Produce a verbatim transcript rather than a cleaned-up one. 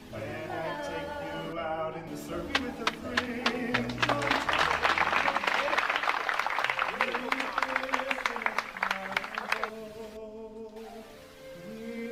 When I take you out in the surfing with a friend.